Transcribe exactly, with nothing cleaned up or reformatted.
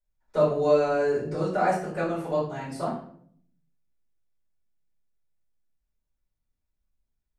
طب وانت قلت عايز تكمل في بطنه يعني، صح؟